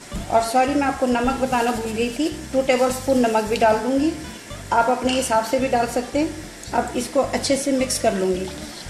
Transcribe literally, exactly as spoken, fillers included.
और सॉरी मैं आपको नमक बताना भूल गई थी, टू टेबल स्पून नमक भी डाल दूँगी, आप अपने हिसाब से भी डाल सकते हैं। अब इसको अच्छे से मिक्स कर लूँगी।